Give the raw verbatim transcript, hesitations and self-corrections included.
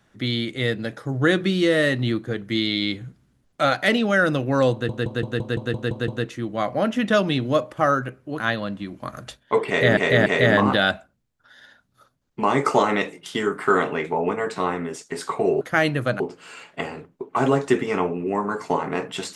be in the Caribbean, you could be uh, anywhere in the world that that, that, that, that, that, that that you want. Why don't you tell me what part, what island you want? Okay, And, okay, and, okay. and My uh, my climate here currently, well, winter time is is cold, kind of an and I'd like to be in a warmer climate just